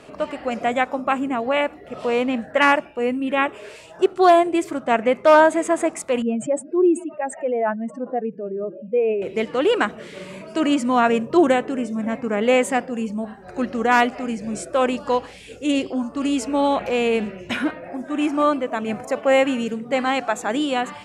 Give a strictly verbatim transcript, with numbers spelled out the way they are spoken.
que cuenta ya con página web, que pueden entrar, pueden mirar y pueden disfrutar de todas esas experiencias turísticas que le da nuestro territorio de, del Tolima. Turismo de aventura, turismo de naturaleza, turismo cultural, turismo histórico y un turismo, eh, un turismo donde también se puede vivir un tema de pasadías.